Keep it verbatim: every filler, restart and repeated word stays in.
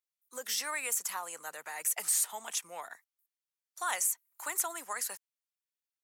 luxurious Italian leather bags, and so much more. Plus, Quince only works with